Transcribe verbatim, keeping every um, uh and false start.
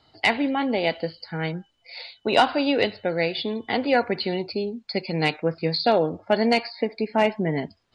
Every Monday at this time, we offer you inspiration and the opportunity to connect with your soul for the next fifty-five minutes.